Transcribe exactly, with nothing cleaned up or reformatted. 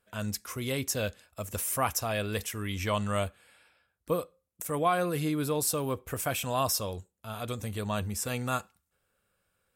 and creator of the fratire literary genre. But for a while, he was also a professional arsehole. Uh, I don't think he'll mind me saying that.